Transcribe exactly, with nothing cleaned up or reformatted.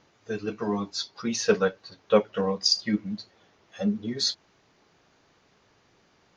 The Liberals pre-selected doctoral student and new